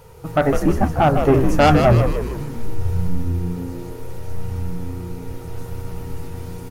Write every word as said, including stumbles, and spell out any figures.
parecida al del sándalo.